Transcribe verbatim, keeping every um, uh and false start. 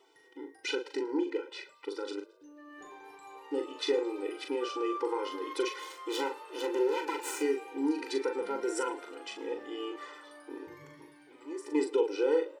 przed tym migać. To znaczy i ciemnej, i śmiesznej, i poważnej. I coś, że, żeby labać nigdzie tak naprawdę zamknąć, nie? I, i jest, jest dobrze.